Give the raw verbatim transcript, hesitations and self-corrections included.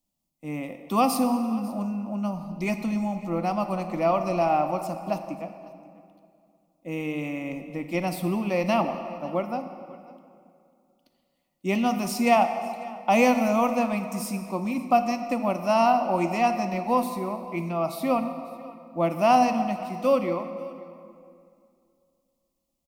Eh, tú hace un- un- unos días tuvimos un programa con el creador de las bolsas plásticas, eh, de que eran solubles en agua, ¿te acuerdas? Y él nos decía, hay alrededor de veinticinco mil patentes guardadas o ideas de negocio e innovación guardadas en un escritorio